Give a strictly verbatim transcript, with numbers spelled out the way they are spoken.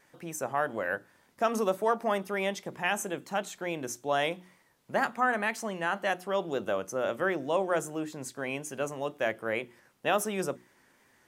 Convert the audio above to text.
piece of hardware. Comes with a four point three inch capacitive touchscreen display. That part I'm actually not that thrilled with though. It's a very low resolution screen, so it doesn't look that great. They also use a